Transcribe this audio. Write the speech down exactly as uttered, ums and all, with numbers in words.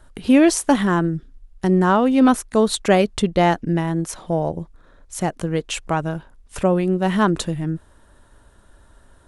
"Here's the ham, and now you must go straight to Dead Man's Hall," said the rich brother, throwing the ham to him.